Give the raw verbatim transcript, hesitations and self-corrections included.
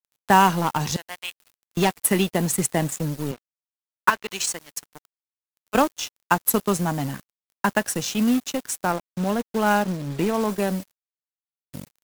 táhla a řemeny, jak celý ten systém funguje. A když se něco pokazí, proč a co to znamená? A tak se Šimíček stal molekulárním biologem